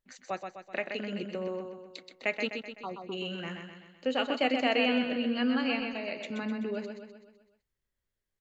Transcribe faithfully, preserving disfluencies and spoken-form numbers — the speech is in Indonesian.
spot trekking gitu, trekking, hiking. Nah, terus aku cari-cari yang ringan lah, yang kayak cuman dua